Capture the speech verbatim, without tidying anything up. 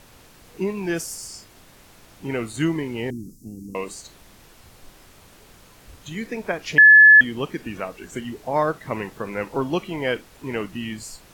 in this, you know, zooming in almost, do you think that changes how you look at these objects, that you are coming from them, or looking at, you know, these